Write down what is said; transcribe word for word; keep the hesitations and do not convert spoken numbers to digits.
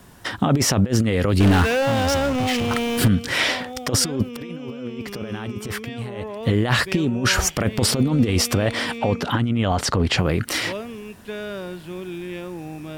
aby sa bez nej rodina nezaobišla. Hm. To sú tri novely, ktoré nájdete v knihe Ľahký muž v predposlednom dejstve od Aniny Lackovičovej.